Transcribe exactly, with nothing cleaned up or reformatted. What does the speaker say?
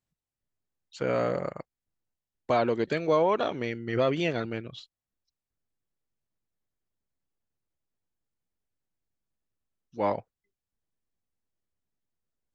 O sea, para lo que tengo ahora me, me va bien al menos. Wow.